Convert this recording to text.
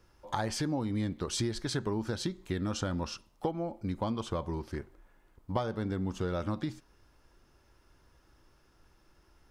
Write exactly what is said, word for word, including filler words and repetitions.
a ese movimiento, si es que se produce así, que no sabemos cómo ni cuándo se va a producir. Va a depender mucho de las noticias.